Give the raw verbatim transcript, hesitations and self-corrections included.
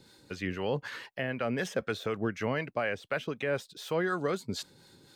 as usual. And on this episode, we're joined by a special guest, Sawyer Rosenstein.